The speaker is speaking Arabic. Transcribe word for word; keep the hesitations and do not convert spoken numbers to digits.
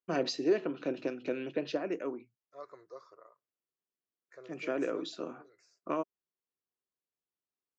ما بس ده كان كان كان كان ما كانش عالي أوي. آه كان متأخّر آه. كان كانش اتنين عالي أوي صفر الصراحة. للكينجز. آه.